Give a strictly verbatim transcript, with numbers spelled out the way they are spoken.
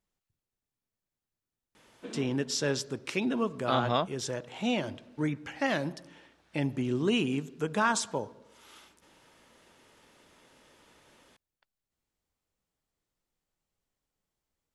It says the kingdom of God uh-huh. is at hand. Repent and believe the gospel.